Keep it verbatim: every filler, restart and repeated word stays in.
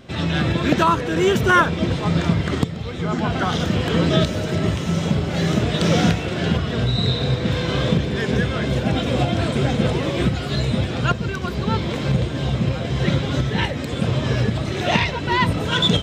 Niet achter, hier staan!